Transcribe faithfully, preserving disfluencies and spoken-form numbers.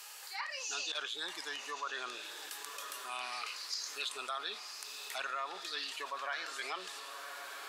Nanti hari Senin kita uji coba dengan uh, Des dan Dali. Hari Rabu kita uji coba terakhir dengan